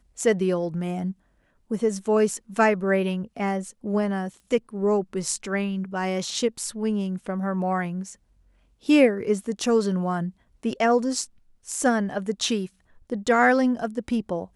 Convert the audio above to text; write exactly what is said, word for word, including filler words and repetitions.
said the old man, with his voice vibrating as when a thick rope is strained by a ship swinging from her moorings. "Here is the chosen one, the eldest son of the chief, the darling of the people.